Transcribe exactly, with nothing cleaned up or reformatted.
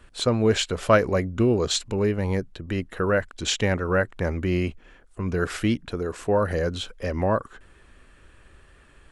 Some wish to fight like duelists, believing it to be correct to stand erect and be, from their feet to their foreheads, a mark.